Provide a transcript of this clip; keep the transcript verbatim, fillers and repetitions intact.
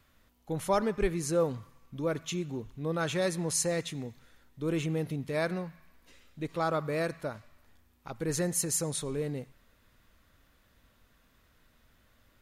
Conforme previsão do artigo nonagésimo sétimo do Regimento Interno, declaro aberta a presente sessão solene